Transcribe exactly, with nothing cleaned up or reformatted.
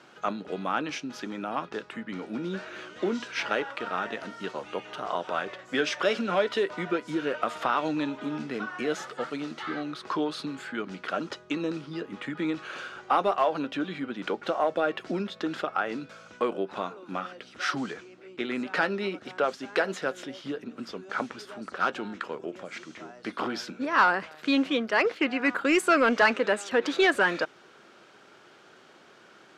am romanischen Seminar der Tübinger Uni und schreibt gerade an ihrer Doktorarbeit. Wir sprechen heute über ihre Erfahrungen in den Erstorientierungskursen für MigrantInnen hier in Tübingen, aber auch natürlich über die Doktorarbeit und den Verein Europa macht Schule. Eleni Kandi, ich darf Sie ganz herzlich hier in unserem Campusfunk Radio Mikro-Europa Studio begrüßen. Ja, vielen, vielen Dank für die Begrüßung und danke, dass ich heute hier sein darf.